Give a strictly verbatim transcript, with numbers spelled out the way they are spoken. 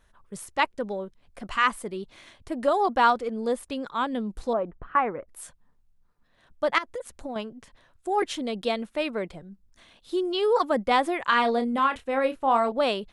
respectable capacity to go about enlisting unemployed pirates. But at this point, fortune again favored him. He knew of a desert island not very far away